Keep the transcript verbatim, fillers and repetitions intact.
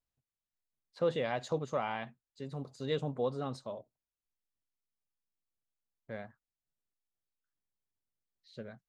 抽血还抽不出来，直接从直接从脖子上抽。对，是的。